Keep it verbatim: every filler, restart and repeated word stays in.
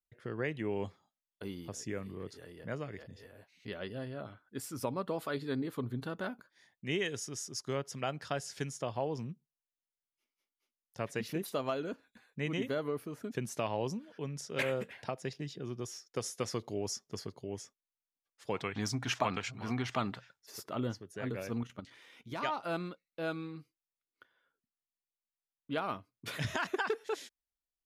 Radio ei, passieren ei, wird. Ei, ei, Mehr sage ich nicht. Ja, ja, ja. Ist Sommerdorf eigentlich in der Nähe von Winterberg? Nee, es, ist, es gehört zum Landkreis Finsterhausen. Tatsächlich. Finsterwalde? Nee, wo nee. Die Werwölfe sind? Finsterhausen. Und äh, tatsächlich, also das, das, das wird groß. Das wird groß. Freut euch. Wir sind gespannt. Euch wir sind gespannt. Das wird alle, das wird sehr alle geil. Zusammen gespannt. Ja, ja. ähm, ähm, ja.